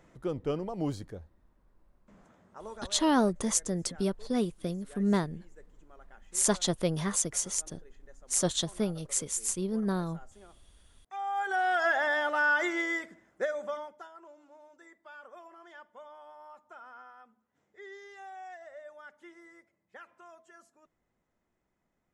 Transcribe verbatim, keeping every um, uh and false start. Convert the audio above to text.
cantando uma música. A child destined to be a plaything for men. Such a thing has existed. Such a thing exists even now.